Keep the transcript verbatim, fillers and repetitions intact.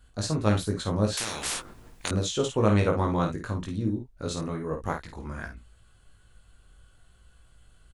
I sometimes think so myself, and that's just what I made up my mind to come to you, as I know you're a practical man.